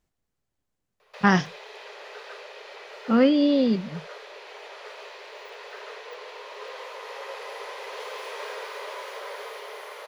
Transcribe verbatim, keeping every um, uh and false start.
ค่ะเฮ้ย